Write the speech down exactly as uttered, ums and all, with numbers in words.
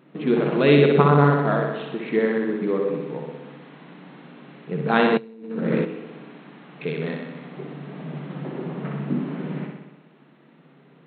which you have laid upon our hearts to share with your people. In thy name we pray. Amen.